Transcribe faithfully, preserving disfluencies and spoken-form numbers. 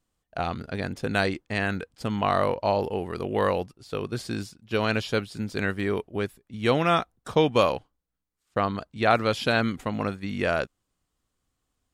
um, again tonight and tomorrow all over the world. So this is Joanna Shebson's interview with Yona Kobo from Yad Vashem, from one of the uh,